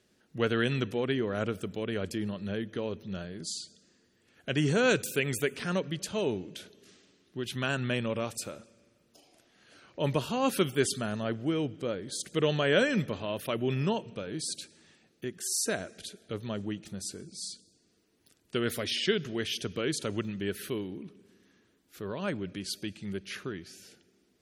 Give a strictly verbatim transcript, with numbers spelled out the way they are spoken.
Whether in the body or out of the body, I do not know. God knows. And he heard things that cannot be told, which man may not utter. On behalf of this man I will boast, but on my own behalf I will not boast, except of my weaknesses. Though if I should wish to boast, I wouldn't be a fool, for I would be speaking the truth